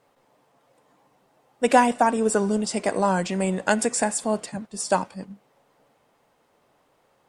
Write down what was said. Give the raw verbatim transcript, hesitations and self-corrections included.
The guy thought he was a lunatic at large and made an unsuccessful attempt to stop him.